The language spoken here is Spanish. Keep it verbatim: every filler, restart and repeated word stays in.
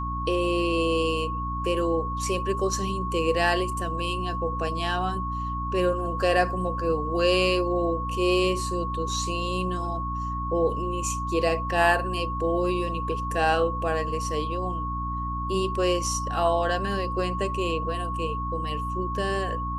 eh, pero siempre cosas integrales también acompañaban, pero nunca era como que huevo, queso, tocino, o ni siquiera carne, pollo, ni pescado para el desayuno. Y pues ahora me doy cuenta que, bueno, que comer fruta